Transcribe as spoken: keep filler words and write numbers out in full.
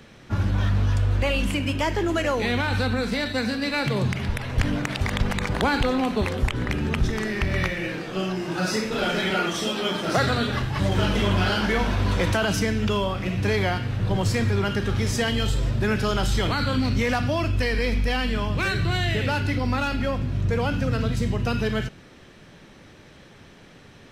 Del sindicato número uno. ¿Qué más, el presidente del sindicato? ¿Cuántos votos? Don Jacinto, la regla a nosotros, como Plástico Marambio, estar haciendo entrega, como siempre, durante estos quince años de nuestra donación. Y el aporte de este año de, de Plástico Marambio, pero antes una noticia importante de nuestra...